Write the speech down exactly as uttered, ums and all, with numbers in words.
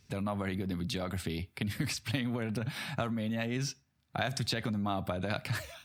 they're not very good with geography. Can you explain where the Armenia is? I have to check on the map. I